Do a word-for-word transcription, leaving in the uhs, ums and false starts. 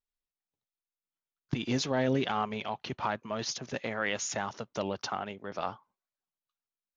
The Israeli army occupied most of the area south of the Litani River.